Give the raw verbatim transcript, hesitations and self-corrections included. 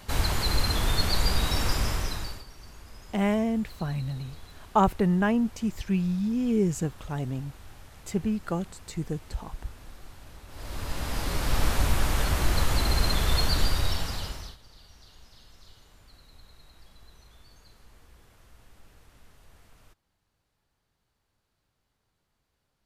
And finally, after ninety-three years of climbing, Tibby got to the top.